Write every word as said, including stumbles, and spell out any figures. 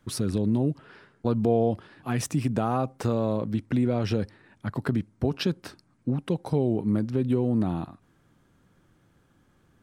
sezónnou, lebo aj z tých dát vyplýva, že ako keby počet útokov medveďov na